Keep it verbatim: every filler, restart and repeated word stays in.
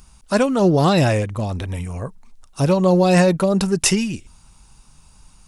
I don't know why I had gone to New York. I don't know why I had gone to the T.